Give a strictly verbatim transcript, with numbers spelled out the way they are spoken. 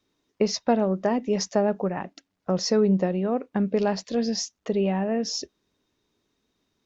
És peraltat i està decorat, al seu interior, amb pilastres estriades.